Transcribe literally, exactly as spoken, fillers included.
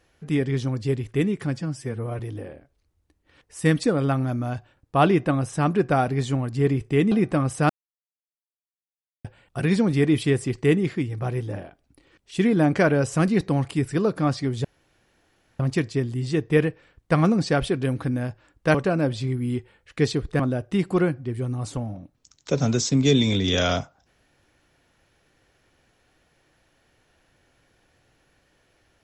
di region jeri teni kanchang serwarile. Semchil langama Bali tang samrita region jeri teni li tang sam region jeri shesi teni hi barile. Sri Lanka ra sanji tongki zila kansi jangchir je lije ter tanglang shabshir demkana tarotana bjiwi shkeshif tangla tikur devjonason. Tatanda simge lingliya